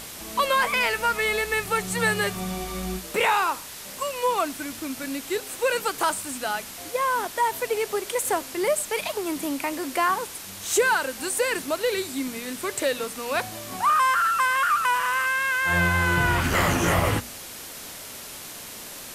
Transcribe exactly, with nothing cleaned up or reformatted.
Og nå har hele familien min forsvunnet. Bra! God morgen, fru Pumpernickel. For en fantastisk dag. Ja, det er fordi vi bor i Klesopolis, hvor ingenting kan gå galt. Kjære, det ser ut som at lille Jimmy vil fortelle oss noe. Ah!